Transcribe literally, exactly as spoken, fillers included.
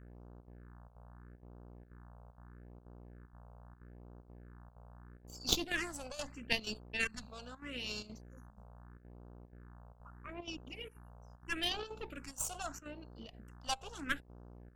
Sí, gracias a los Titanic, pero perdóname esto. Ay, ¿qué? No me da cuenta porque solo son la, la pena más